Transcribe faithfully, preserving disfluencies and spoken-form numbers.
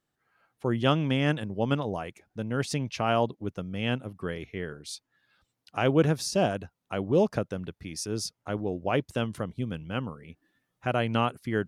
For young man and woman alike, the nursing child with the man of gray hairs. I would have said, I will cut them to pieces, I will wipe them from human memory, had I not feared